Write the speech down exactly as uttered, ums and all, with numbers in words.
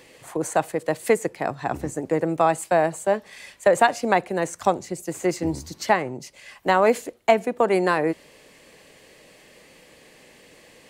will suffer if their physical health isn't good and vice versa. So it's actually making those conscious decisions to change. Now, if everybody knows